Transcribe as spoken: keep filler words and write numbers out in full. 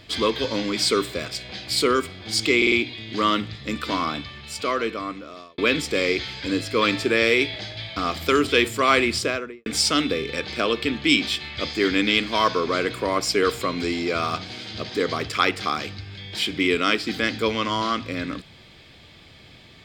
Local only Surf Fest. Surf, skate, run, and climb. Started on uh, Wednesday, and it's going today, uh, Thursday, Friday, Saturday, and Sunday at Pelican Beach up there in Indian Harbor, right across there from the, uh, up there by Tai Tai. Should be a nice event going on, and